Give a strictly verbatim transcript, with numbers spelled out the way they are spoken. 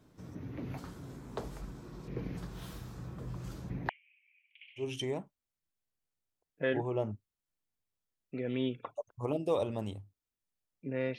جورجيا حلو. وهولندا. جميل. هولندا وألمانيا. ماشي.